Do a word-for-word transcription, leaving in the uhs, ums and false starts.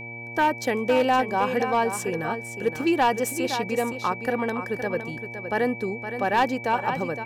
चण्डेला गाहडवाल सेना पृथ्वीराजस्य शिबिरम् आक्रमणं कृतवती, परन्तु पराजिता अभवत्।